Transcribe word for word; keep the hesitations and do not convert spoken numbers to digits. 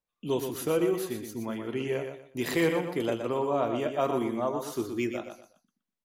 Los usuarios en su mayoría dijeron que la droga había arruinado sus vidas.